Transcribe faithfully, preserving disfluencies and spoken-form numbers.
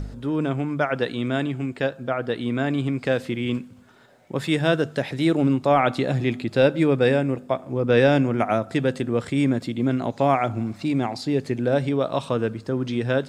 دونهم بعد إيمانهم بعد إيمانهم كافرين. وفي هذا التحذير من طاعة أهل الكتاب وبيان وبيان العاقبة الوخيمة لمن أطاعهم في معصية الله وأخذ بتوجيهات